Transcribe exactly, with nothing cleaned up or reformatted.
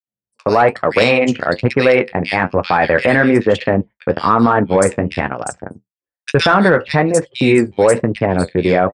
to like, arrange, articulate, and amplify their inner musician with online voice and piano lessons. The founder of ten Miss Keys Voice and Piano Studio